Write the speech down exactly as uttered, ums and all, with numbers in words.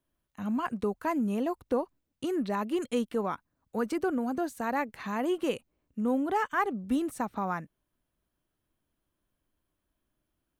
ᱟᱢᱟᱜ ᱫᱳᱠᱟᱱ ᱧᱮᱞ ᱚᱠᱛᱚ ᱤᱧ ᱨᱟᱹᱜᱤᱧ ᱟᱹᱭᱠᱟᱹᱣᱟ ᱚᱡᱮᱫᱚ ᱱᱚᱶᱟ ᱫᱚ ᱥᱟᱨᱟ ᱜᱷᱟᱹᱲᱤ ᱜᱮ ᱱᱳᱝᱨᱟ ᱟᱨ ᱵᱤᱱᱼᱥᱟᱯᱷᱟᱣᱟᱱ ᱾